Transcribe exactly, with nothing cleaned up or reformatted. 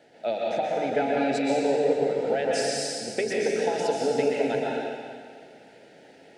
uh, property values, owner equivalent rents, basically the cost of living in the